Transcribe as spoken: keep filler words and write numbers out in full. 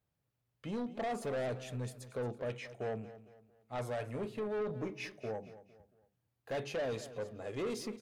Пил прозрачность колпачком, а занюхивал бычком. Качаясь под навесик,